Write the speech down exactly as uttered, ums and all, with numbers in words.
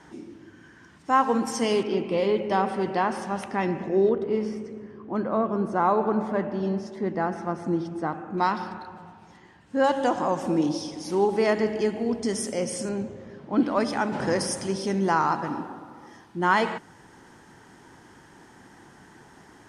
Warum zählt ihr Geld dafür das, was kein Brot ist, und euren sauren Verdienst für das, was nicht satt macht? Hört doch auf mich, so werdet ihr Gutes essen und euch am Köstlichen laben. Neigt